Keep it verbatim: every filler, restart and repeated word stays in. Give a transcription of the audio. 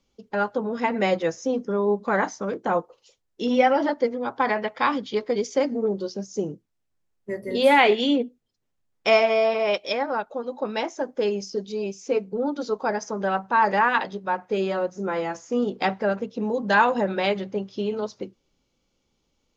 Ela toma um remédio assim pro coração e tal. E ela já teve uma parada cardíaca de segundos, assim. Meu E Deus. aí, é, ela, quando começa a ter isso de segundos, o coração dela parar de bater e ela desmaiar assim, é porque ela tem que mudar o remédio, tem que ir no hospital.